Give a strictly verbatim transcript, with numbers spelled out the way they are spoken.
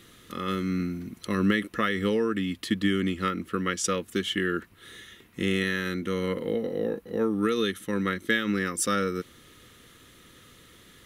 um, or make priority to do any hunting for myself this year, and or, or, or really for my family outside of the